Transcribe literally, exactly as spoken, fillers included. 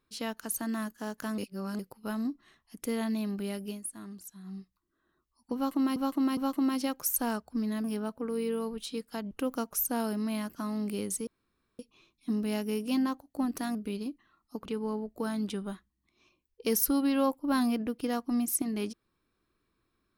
ky'akasana akaakanga ekubamu ate era n'embuyaga ensaamusaamu. Okuva ku makya ku ssaawa kkumi na bbiri eba ku luuyi lw'obukiikaddyo tuuka ku ssaawa emu ey'akawungeezi, embuyaga egenda kukunta bbiri okujjubwa obugwanjuba. Esuubirwa okuba ng'eddukira ku misinde